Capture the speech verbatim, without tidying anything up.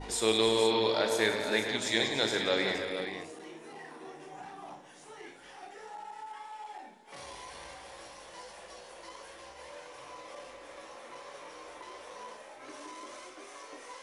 solo hacer la inclusión, sino hacerla bien.